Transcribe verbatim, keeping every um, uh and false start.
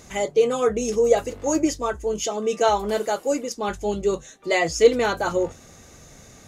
है टेन और डी हो या फिर कोई भी स्मार्टफोन Xiaomi का ऑनर का कोई भी स्मार्टफोन जो फ्लैश सेल में आता हो,